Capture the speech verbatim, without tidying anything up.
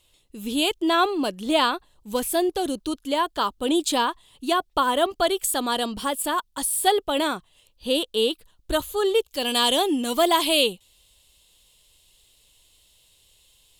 व्हिएतनाममधल्या वसंत ऋतूतल्या कापणीच्या या पारंपरिक समारंभाचा अस्सलपणा हे एक प्रफुल्लित करणारं नवल आहे.